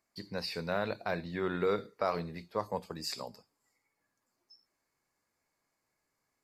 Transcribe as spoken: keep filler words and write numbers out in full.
L'équipe nationale a lieu le par une victoire contre l'Islande.